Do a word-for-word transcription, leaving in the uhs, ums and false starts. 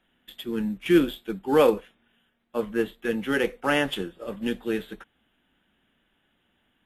to induce the growth of this dendritic branches of nucleus accumbens.